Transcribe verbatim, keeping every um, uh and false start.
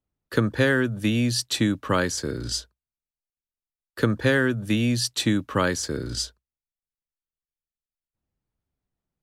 Compare these two prices. Compare these two prices.